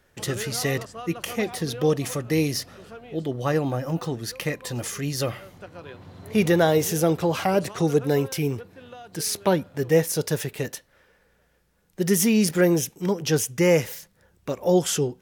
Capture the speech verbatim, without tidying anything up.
He said they kept his body for days, all the while my uncle was kept in a freezer. He denies his uncle had COVID nineteen, despite the death certificate. The disease brings not just death, but also